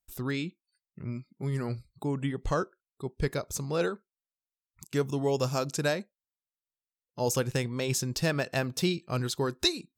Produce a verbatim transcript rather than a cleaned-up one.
Three, you know, go do your part. Go pick up some litter. Give the world a hug today. Also like to thank Mason Tim at M T underscore the